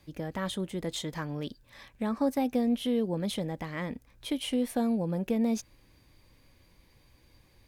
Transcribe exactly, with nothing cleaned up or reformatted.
一个大数据的池塘里，然后再根据我们选的答案去区分我们跟那些